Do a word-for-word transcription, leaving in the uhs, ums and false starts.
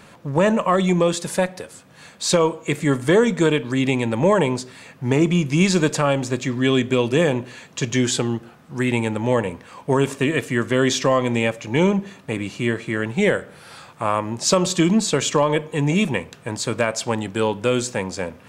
When are you most effective? So if you're very good at reading in the mornings, maybe these are the times that you really build in to do some reading in the morning. Or if, the, if you're very strong in the afternoon, maybe here, here, and here. Um, some students are strong at, in the evening, and so that's when you build those things in.